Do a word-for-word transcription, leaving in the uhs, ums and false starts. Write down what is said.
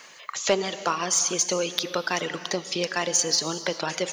Fenerbahce este o echipă care luptă în fiecare sezon pe toate